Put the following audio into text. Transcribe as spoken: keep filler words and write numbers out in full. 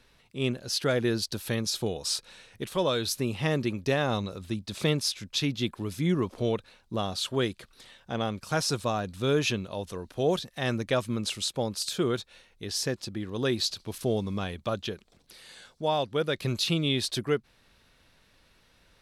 in Australia's Defence Force. It follows the handing down of the Defence Strategic Review report last week. An unclassified version of the report and the government's response to it is set to be released before the May budget. Wild weather continues to grip